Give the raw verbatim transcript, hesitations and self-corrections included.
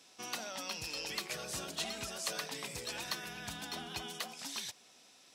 Because of Jesus I live.